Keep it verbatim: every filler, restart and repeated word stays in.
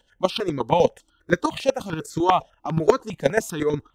בשנים הבאות. לתוך שטח הרצועה אמורות להיכנס היום